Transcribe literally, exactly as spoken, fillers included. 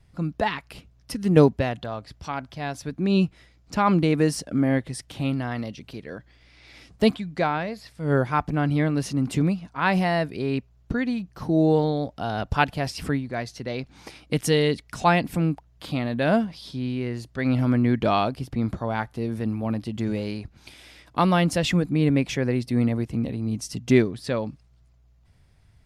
Welcome back to the No Bad Dogs podcast with me, Tom Davis, America's Canine Educator. Thank you guys for hopping on here and listening to me. I have a pretty cool uh, podcast for you guys today. It's a client from Canada. He is bringing home a new dog. He's being proactive and wanted to do a online session with me to make sure that he's doing everything that he needs to do. So